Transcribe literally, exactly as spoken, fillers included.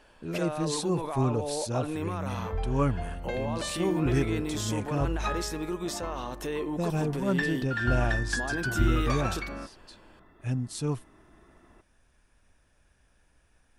Life is so full of suffering and torment and so little to make up that I wanted at last to be at rest, and so